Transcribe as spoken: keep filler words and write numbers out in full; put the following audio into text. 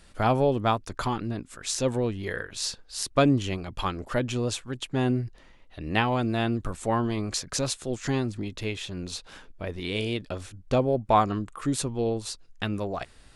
traveled about the continent for several years, sponging upon credulous rich men, and now and then performing successful transmutations by the aid of double-bottomed crucibles and the like.